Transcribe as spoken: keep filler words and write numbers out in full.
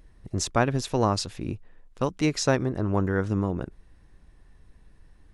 in spite of his philosophy, felt the excitement and wonder of the moment.